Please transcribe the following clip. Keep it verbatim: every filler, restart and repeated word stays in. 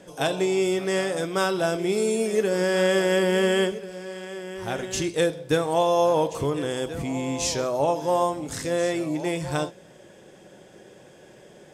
علی نعم الامیره، هر کی ادعا کنه پیش آقام خیلی حق